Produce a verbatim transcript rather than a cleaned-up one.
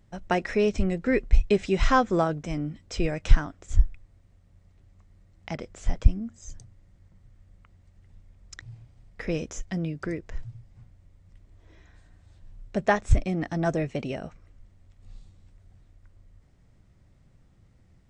by creating a group if you have logged in to your account. Edit settings. Create a new group. But that's in another video.